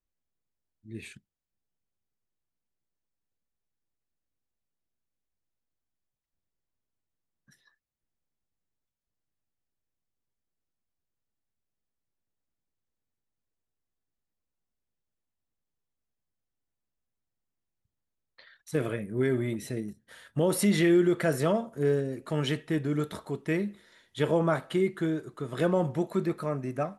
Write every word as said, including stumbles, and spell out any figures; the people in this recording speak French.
Les choses. C'est vrai, oui, oui. C'est... Moi aussi, j'ai eu l'occasion, euh, quand j'étais de l'autre côté, j'ai remarqué que, que vraiment beaucoup de candidats